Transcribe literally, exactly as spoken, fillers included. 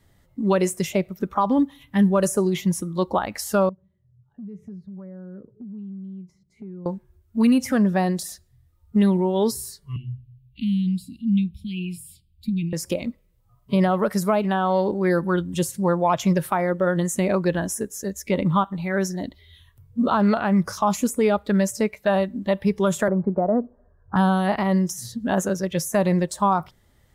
what is the shape of the problem and what a solution should look like. So this is where we need to we need to invent new rules mm. and new plays to win this game. You know, because right now we're we're just we're watching the fire burn and say, oh goodness, it's it's getting hot in here, isn't it? I'm I'm cautiously optimistic that that people are starting to get it. Uh, and as as I just said in the talk,